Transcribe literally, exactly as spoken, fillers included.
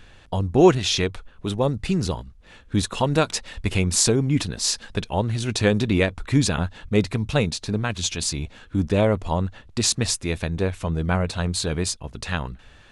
On board his ship was one Pinzon, whose conduct became so mutinous that on his return to Dieppe, Cousin made complaint to the magistracy, who thereupon dismissed the offender from the maritime service of the town.